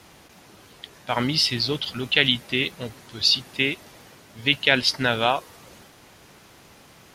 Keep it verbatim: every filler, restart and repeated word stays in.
Parmi ces autres localités on peut citer Vekalsnava.